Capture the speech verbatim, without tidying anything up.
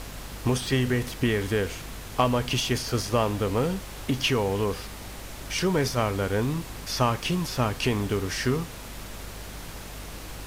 Musibet birdir ama kişi sızlandı mı iki olur. Şu mezarların sakin sakin duruşu